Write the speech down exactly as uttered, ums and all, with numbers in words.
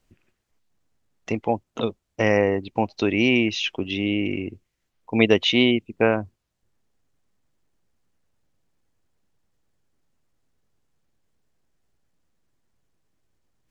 Tem ponto, é, de ponto turístico, de comida típica.